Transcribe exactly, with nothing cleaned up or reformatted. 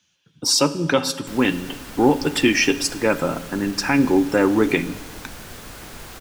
A sudden gust of wind brought the two ships together and entangled their rigging.